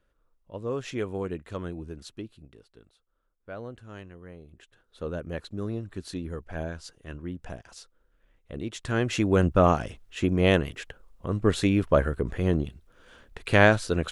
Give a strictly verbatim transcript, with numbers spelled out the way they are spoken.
Although she avoided coming within speaking distance, Valentine arranged so that Maximilian could see her pass and repass, and each time she went by, she managed, unperceived by her companion, to cast an